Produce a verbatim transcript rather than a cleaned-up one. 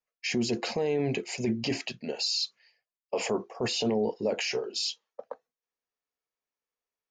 She was acclaimed for the giftedness of her personal lectures.